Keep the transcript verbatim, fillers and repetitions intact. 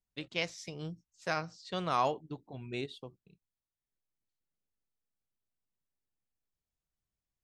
E que é sensacional do começo ao fim.